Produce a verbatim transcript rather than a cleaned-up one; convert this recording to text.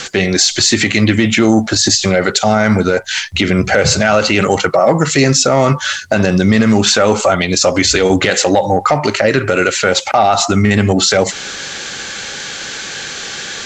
being this specific individual persisting over time with a given personality and autobiography and so on. And then the minimal self, I mean, this obviously all gets a lot more complicated, but at a first pass, the minimal self